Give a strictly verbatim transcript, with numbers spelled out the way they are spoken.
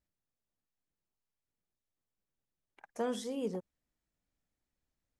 Tão giro.